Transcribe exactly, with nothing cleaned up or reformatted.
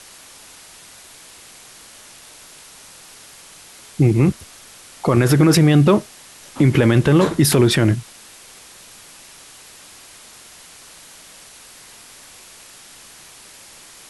Ujú. Con ese conocimiento, implementenlo y solucionen.